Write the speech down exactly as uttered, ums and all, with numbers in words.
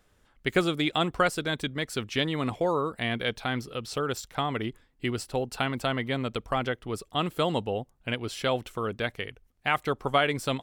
Because of the unprecedented mix of genuine horror and, at times, absurdist comedy, he was told time and time again that the project was unfilmable and it was shelved for a decade. After providing some